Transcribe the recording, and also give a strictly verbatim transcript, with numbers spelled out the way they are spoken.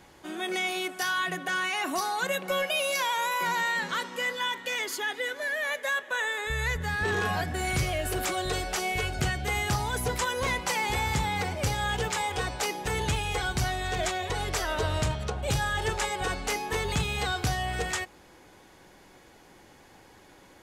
नहीं ताड़दा है होर कुड़िया अगला के शर्म दा पर्दा कदे इस फुल ते कदे उस फुल ते यार मेरा तितलियां वर्गा यार मेरा तितलियां वर्गा।